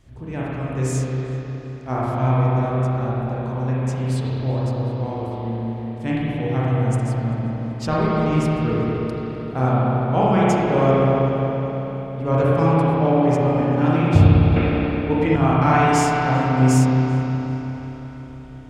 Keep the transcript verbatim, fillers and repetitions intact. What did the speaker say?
Could he have come this uh, far without uh, the collective support of all of you? Thank you for having us this morning. Shall we please pray? Um, Almighty God, you are the fount of all wisdom and knowledge. Open our eyes and this